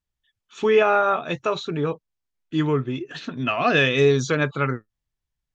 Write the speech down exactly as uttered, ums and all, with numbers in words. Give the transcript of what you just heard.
Fui a Estados Unidos y volví. No, eh, suena extraordinario.